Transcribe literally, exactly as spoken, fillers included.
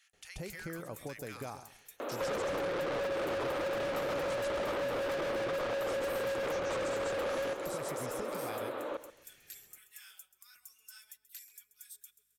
take care of what they've got. Because if you think about it,